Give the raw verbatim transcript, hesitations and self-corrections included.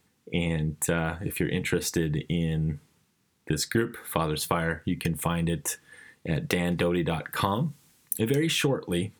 And uh, if you're interested in this group, Father's Fire, you can find it at dan doty dot com. And very shortly,